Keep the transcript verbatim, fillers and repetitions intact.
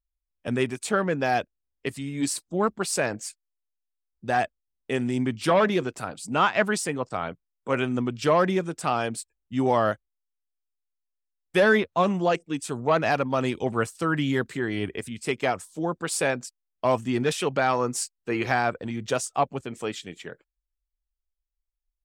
And they determined that if you use four percent, that in the majority of the times, not every single time, but in the majority of the times, you are very unlikely to run out of money over a thirty-year period if you take out four percent of the initial balance that you have and you adjust up with inflation each year.